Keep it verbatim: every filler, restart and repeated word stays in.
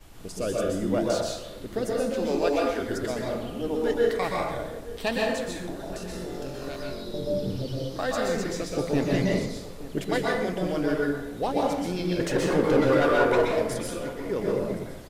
Besides the U S, the presidential election has gone a little bit cocky. Candidates who aren't surprisingly successful campaigns, which might make one to wonder, why is being a typical Democrat or Republican so appealing?